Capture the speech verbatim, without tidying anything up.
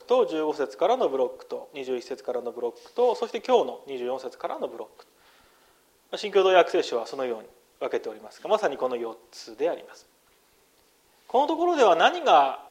とじゅうご節からのブロックとにじゅういち節からのブロックとそして今日のにじゅうよん節からのブロック、新共同訳聖書はそのように分けておりますが、まさにこのよっつであります。このところでは何が